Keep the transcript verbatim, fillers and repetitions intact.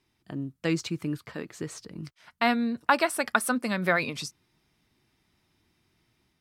and those two things coexisting? Um, I guess like something I'm very interested